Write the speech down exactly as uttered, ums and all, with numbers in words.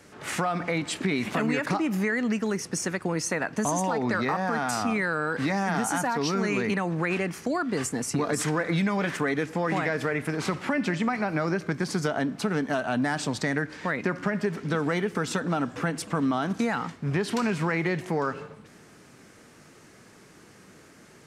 from H P. From and we have to be very legally specific when we say that. This oh, is like their yeah. upper tier. Yeah, This is absolutely. actually, you know, rated for business use. Well, it's ra you know what it's rated for? What? You guys ready for this? So printers, you might not know this, but this is a, a sort of an, a, a national standard. Right. They're printed, they're rated for a certain amount of prints per month. Yeah. This one is rated for